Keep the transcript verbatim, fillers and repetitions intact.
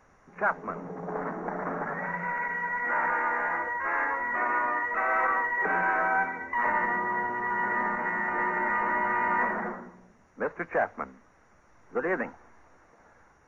Chapman. Mister Chapman. Good evening.